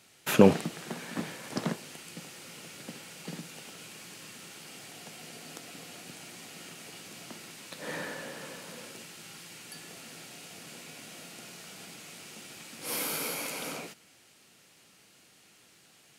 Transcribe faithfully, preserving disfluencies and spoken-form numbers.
Öffnung.